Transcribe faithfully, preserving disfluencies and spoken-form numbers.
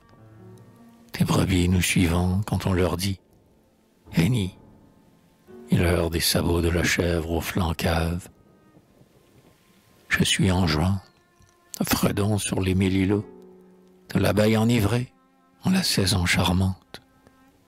Tes brebis nous suivant quand on leur dit « Henny !» Il heurte des sabots de la chèvre au flanc cave. Je suis en juin, fredon sur les mille îlots, de l'abeille enivrée, en la saison charmante.